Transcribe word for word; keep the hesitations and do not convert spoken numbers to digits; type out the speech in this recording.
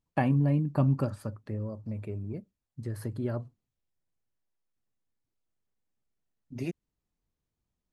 Timeline कम कर सकते हो अपने के लिए, जैसे कि आप।